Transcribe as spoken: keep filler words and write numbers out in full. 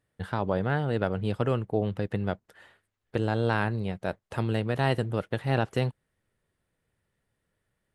เห็นข่าวบ่อยมากเลยแบบบางทีเขาโดนโกงไปเป็นแบบเป็นล้านๆอย่างเงี้ยแต่ทำอะไรไม่ได้ตำรวจก็แค่รับแจ้ง